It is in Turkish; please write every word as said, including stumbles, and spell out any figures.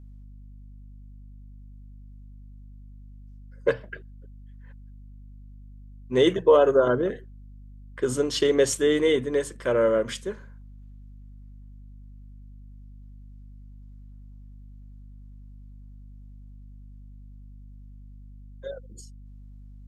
Neydi bu arada abi? Kızın şey mesleği neydi? Ne karar vermişti?